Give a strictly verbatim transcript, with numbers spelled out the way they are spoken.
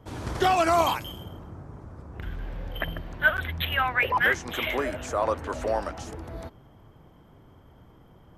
going on? Those T R A Mission complete. Solid performance.